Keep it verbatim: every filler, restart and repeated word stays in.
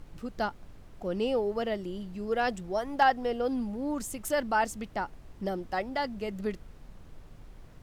ಅದ್ಭುತ! ಕೊನೇ ಓವರಲ್ಲಿ ಯುವರಾಜ್ ಒಂದಾದ್ಮೇಲೊಂದ್ ಮೂರ್ ಸಿಕ್ಸರ್ ಬಾರ್ಸ್‌ಬಿಟ್ಟ, ನಮ್ ತಂಡ ಗೆದ್ಬಿಡ್ತು.